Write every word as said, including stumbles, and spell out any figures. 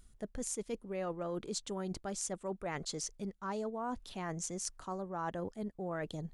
The Pacific Railroad is joined by several branches in Iowa, Kansas, Colorado, and Oregon.